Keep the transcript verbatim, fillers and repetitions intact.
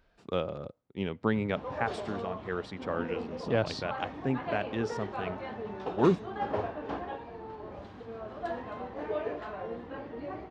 uh, you know, bringing up pastors on heresy charges and stuff yes. like that. I think that is something worth